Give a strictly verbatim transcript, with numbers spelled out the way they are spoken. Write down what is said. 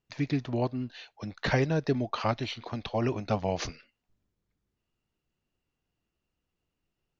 entwickelt worden und keiner demokratischen Kontrolle unterworfen.